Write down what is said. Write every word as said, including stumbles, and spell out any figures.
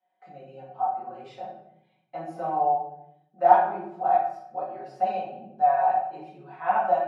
Canadian population. And so that reflects what you're saying, that if you have that